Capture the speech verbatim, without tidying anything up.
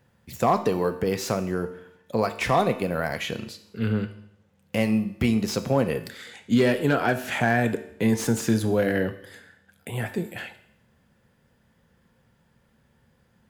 you thought they were based on your electronic interactions mm-hmm. and being disappointed. Yeah, you know, I've had instances where, yeah, I think